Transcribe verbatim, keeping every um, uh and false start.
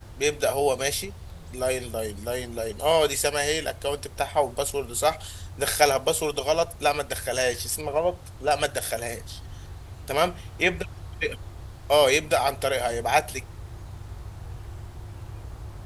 بيبدأ هو ماشي لاين لاين لاين لاين. اه دي سما هي الاكونت بتاعها والباسورد صح، دخلها. باسورد غلط، لا ما تدخلهاش. اسم غلط، لا ما تدخلهاش. تمام. يبدأ اه يبدأ عن طريقها يبعت لك